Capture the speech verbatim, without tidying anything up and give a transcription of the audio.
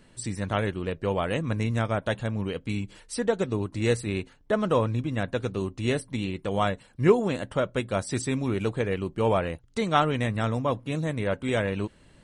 စီစဉ်ထားတယ်လို့လည်းပြောပါတယ်။မနေ့ညကတိုက်ခိုက်မှုတွေအပြီးစစ်တက္ကသိုလ် ဒီ အက်စ် အေ တပ်မတော်နည်းပညာတက္ကသိုလ် ဒီ အက်စ် တီ အေ တဝိုက်မြို့ဝင်အထွက်ပိတ်ကာစစ်ဆေးမှုတွေလုပ်ခဲ့တယ်လို့ပြောပါတယ်။တင့်ကားတွေနဲ့ညလုံးပေါက်ကင်းလှည့်နေတာတွေ့ရတယ်လို့